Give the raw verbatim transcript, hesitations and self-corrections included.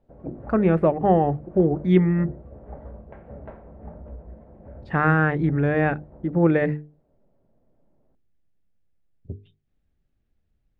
ข้าวเหนียวสองห่อโอ้โหอิ่มใช่อิ่มเลยอ่ะพี่พูดเลย